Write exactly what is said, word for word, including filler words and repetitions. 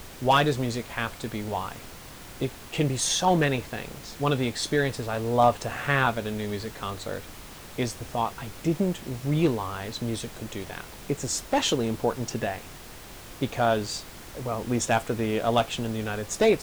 Why does music have to be why? It can be so many things. One of the experiences I love to have at a new music concert is the thought, I didn't realize music could do that. It's especially important today because, well, at least after the election in the United States,